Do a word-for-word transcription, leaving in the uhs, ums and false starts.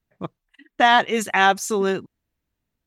That is absolutely